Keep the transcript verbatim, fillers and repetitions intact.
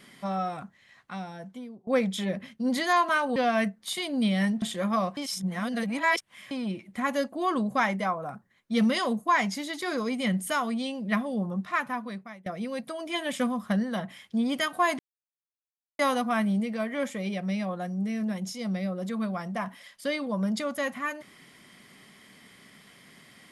呃，呃，地位置。你知道吗？我去年的时候，一洗娘的它它的锅炉坏掉了，也没有坏，其实就有一点噪音，然后我们怕它会坏掉，因为冬天的时候很冷，你一旦坏掉的话，你那个热水也没有了，你那个暖气也没有了，就会完蛋。所以我们就在它